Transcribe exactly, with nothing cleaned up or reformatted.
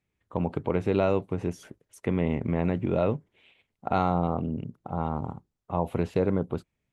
como que por ese lado, pues es, es que me, me han ayudado a, a, a ofrecerme, pues